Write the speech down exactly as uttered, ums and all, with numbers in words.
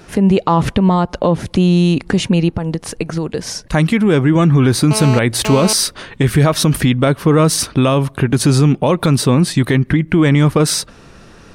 in the aftermath of the Kashmiri Pandits' exodus. Thank you to everyone who listens and writes to us. If you have some feedback for us, love, criticism or concerns, you can tweet to any of us